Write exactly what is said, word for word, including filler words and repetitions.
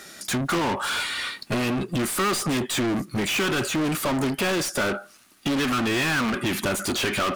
to go. And you first need to make sure that you inform the guest that eleven A M if that's the checkout